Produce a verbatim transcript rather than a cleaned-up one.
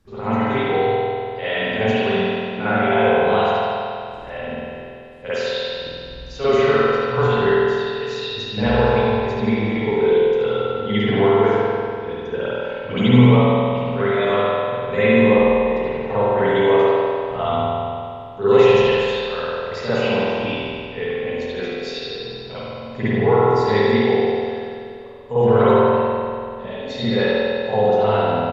one hundred people, and eventually ninety-nine will left. And that's so true. Perseverance. It's, it's networking. It's meeting people that uh, you can work with. That, uh, when you move up, you can bring them up. When they move up, they can help bring you up. Um, relationships are exceptionally key in this business. You know, people work with the same people over and over, and you see that all the time.